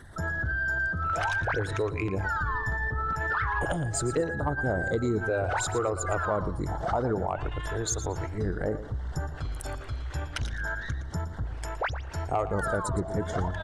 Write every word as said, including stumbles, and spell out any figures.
There's Godzilla. So we didn't knock uh, any of the Squirtles up onto the other water, but there's some over here, right? I don't know if that's a good picture.